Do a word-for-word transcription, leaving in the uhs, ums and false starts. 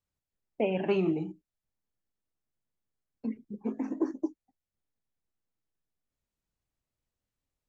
Terrible.